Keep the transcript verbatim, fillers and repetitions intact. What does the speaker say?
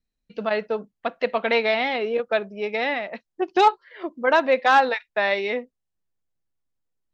तुम्हारी तो पत्ते पकड़े गए हैं, ये कर दिए गए हैं तो बड़ा बेकार लगता है ये।